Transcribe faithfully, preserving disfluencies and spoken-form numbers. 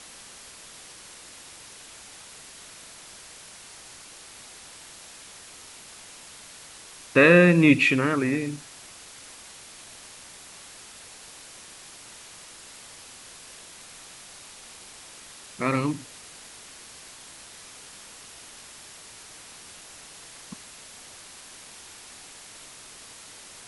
Até Nietzsche, né? Ali. Caramba.